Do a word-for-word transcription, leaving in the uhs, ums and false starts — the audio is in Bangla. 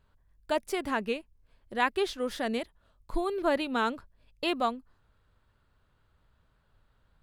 কাচ্চে ধাগে, রাকেশ রোশনের খুন ভারি মাংগ এবং